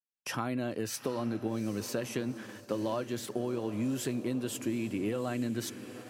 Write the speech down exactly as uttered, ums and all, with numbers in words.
China is still undergoing a recession. The largest oil-using industry, the airline industry,